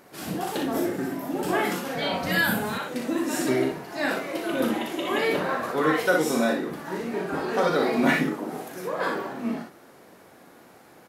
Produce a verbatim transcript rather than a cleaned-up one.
俺来たことないよ。食べたことないよ。